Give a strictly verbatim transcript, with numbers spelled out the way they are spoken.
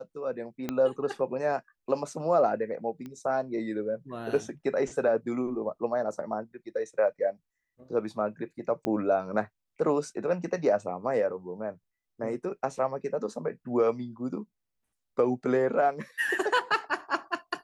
tuh, ada yang pilek, terus pokoknya lemes semua lah, ada kayak mau pingsan kayak gitu kan. Wah. Terus kita istirahat dulu, lumayan lah sampai maghrib kita istirahat kan. Terus habis maghrib kita pulang. Nah terus itu kan kita di asrama ya rombongan. Nah itu asrama kita tuh sampai dua minggu tuh bau belerang.